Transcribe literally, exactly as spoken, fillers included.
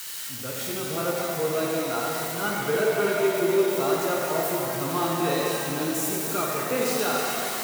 ದಕ್ಷಿಣ ಭಾರತಕ್ಕೆ ಹೋದಾಗೆಲ್ಲ ನಾನು ಬೆಳಗ್ಗೆ ಬೆಳಗ್ಗೆ ಕುಡಿಯೋ ತಾಜಾ ಕಾಫಿ ಘಮ ಅಂದರೆ ನನಗೆ ಸಿಕ್ಕಾಪಟ್ಟೆ ಇಷ್ಟ.